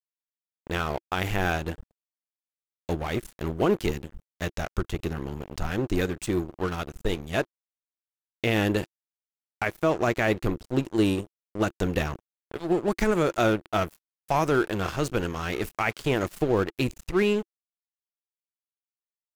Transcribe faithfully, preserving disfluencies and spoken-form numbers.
Now, I had a wife and one kid at that particular moment in time. The other two were not a thing yet. And I felt like I had completely let them down. What, what kind of a, a, a father and a husband am I if I can't afford a three